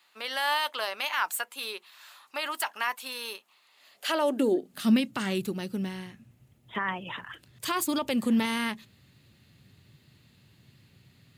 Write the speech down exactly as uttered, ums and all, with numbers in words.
ไม่เลิกเลยไม่อาบสักทีไม่รู้จักหน้าที่ถ้าเราดุเขาไม่ไปถูกไหมคุณแม่ใช่ค่ะถ้าสมมุติเราเป็นคุณแม่